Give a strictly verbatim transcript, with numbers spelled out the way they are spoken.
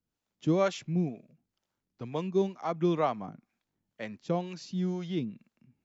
Joash Moo Temenggong Abdul Rahman and Chong Siew Ying.